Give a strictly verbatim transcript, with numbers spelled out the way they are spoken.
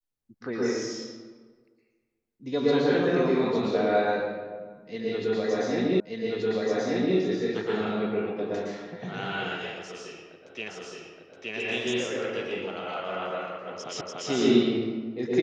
Pues, digamos, algo relativo como la en los guasañe en los guasañeles, ese fue como Ajá. me preocupa tanto. Ah, ya, o sea, sí. Tienes tienes tienes ahorita tiempo, ¿no? Para para para para usarlo. Sí, es que